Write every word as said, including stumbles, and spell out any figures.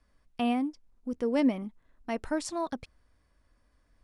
And, with the women, my personal opinion